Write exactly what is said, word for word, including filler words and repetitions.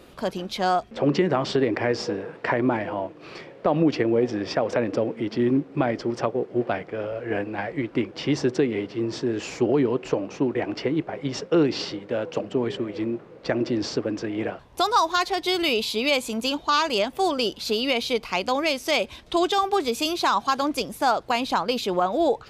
客厅车。从今天早上十点开始开卖哈，到目前为止下午三点钟已经卖出超过五百个人来预定。其实这也已经是所有总数两千一百一十二席的总座位数已经将近四分之一了。总统花车之旅十月行经花莲富里，十一月是台东瑞穗，途中不止欣赏花东景色，观赏历史文物。